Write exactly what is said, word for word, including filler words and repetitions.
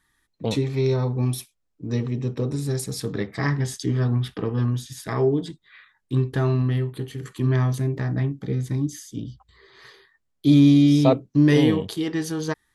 Bom, Tive alguns, devido a todas essas sobrecargas, tive alguns problemas de saúde, então meio que eu tive que me ausentar da empresa em si. E sabe, meio hum, que eles usaram